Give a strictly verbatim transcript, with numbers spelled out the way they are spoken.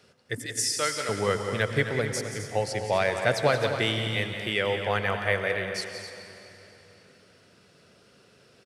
It's, it's so going to work. You know, people are impulsive buyers. That's why the B N P L, buy now, pay later,